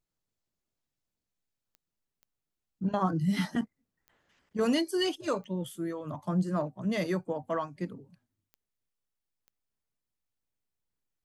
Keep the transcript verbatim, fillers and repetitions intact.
まあね。余熱で火を通すような感じなのかね。よくわからんけど。